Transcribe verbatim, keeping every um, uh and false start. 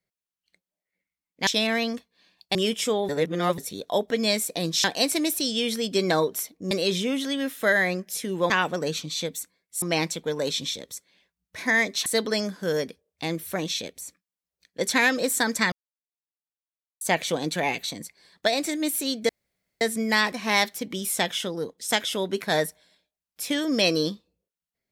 Now, sharing and mutual vulnerability, openness, and sh- now, intimacy usually denotes and is usually referring to romantic relationships, romantic relationships, parent, siblinghood, and friendships. The term is sometimes sexual interactions, but intimacy does not have to be sexual, sexual because too many